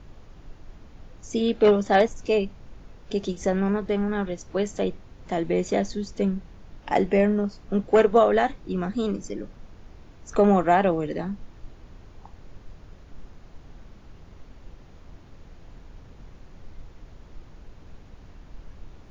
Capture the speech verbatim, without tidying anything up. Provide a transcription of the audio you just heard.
Sí, pero sabes qué, que quizás no nos den una respuesta y tal vez se asusten al vernos un cuervo hablar, imagínenselo. Es como raro, ¿verdad?